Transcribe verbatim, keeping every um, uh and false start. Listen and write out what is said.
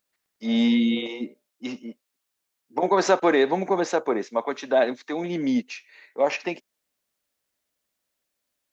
E e e vamos começar por e vamos começar por esse, uma quantidade tem um limite. Eu acho que tem que